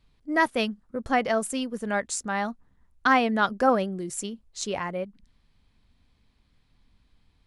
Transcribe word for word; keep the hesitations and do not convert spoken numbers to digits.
"Nothing," replied Elsie with an arch smile. "I am not going, Lucy," she added.